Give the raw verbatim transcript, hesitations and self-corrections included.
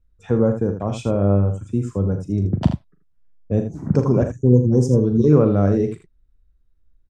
تحب بقى تتعشى خفيف ولا تقيل؟ يعني تاكل أكل كده كويسة بالليل ولا إيه؟